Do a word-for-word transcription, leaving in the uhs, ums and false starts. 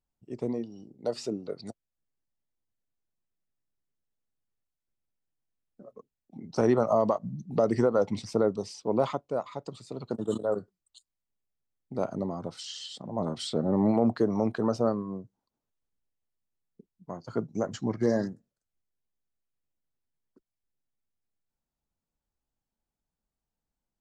ايه تاني ال- نفس ال... تقريبا اه ب- بعد كده بقت مسلسلات بس، والله حتى حتى مسلسلاته كانت جميله قوي. لا انا ما اعرفش، انا ما اعرفش يعني، انا ممكن ممكن مثلا، اعتقد لا مش مرجان.